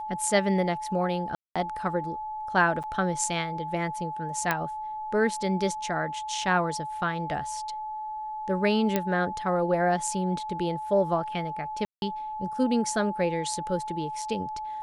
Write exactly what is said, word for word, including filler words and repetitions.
At seven the next morning, a lead-covered cloud of pumice sand advancing from the south burst and discharged showers of fine dust. The range of Mount Tarawera seemed to be in full volcanic activity, including some craters supposed to be extinct,